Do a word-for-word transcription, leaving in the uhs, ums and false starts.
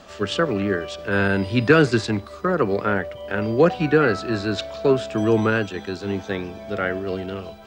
for several years, and he does this incredible act, and what he does is as close to real magic as anything that I really know.